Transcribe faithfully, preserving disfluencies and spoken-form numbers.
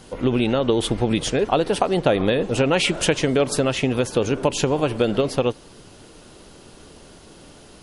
Lublina do usług publicznych, ale też pamiętajmy, że nasi przedsiębiorcy, nasi inwestorzy potrzebować będą coraz